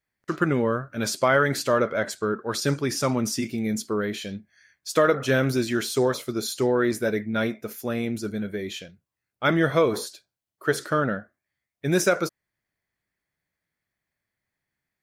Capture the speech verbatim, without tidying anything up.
entrepreneur, an aspiring startup expert, or simply someone seeking inspiration, Startup Gems is your source for the stories that ignite the flames of innovation. I'm your host, Chris Kerner. In this episode,